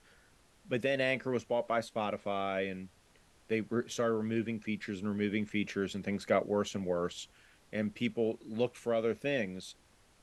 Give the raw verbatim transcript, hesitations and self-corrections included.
But then Anchor was bought by Spotify, and they re- started removing features and removing features, and things got worse and worse. And people looked for other things.